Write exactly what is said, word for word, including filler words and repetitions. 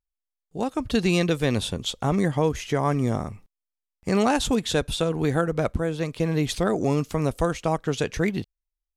Welcome to The End of Innocence. I'm your host, John Young. In last week's episode, we heard about President Kennedy's throat wound from the first doctors that treated him.